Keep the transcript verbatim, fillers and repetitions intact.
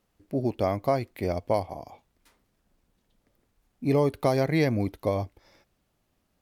puhutaan kaikkea pahaa. Iloitkaa ja riemuitkaa,